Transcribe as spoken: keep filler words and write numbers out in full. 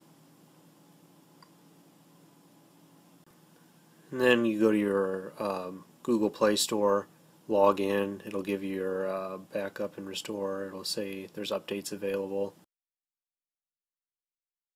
And then you go to your um, Google Play Store, log in, it'll give you your uh, backup and restore, it'll say there's updates available.